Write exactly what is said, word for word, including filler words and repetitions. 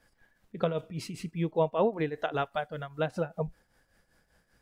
Tapi kalau P C C P U korang power boleh letak lapan atau enam belas lah.